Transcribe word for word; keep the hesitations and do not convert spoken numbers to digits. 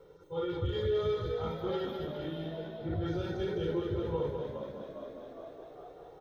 For a period, I'm going to be representing the Holy Prophet.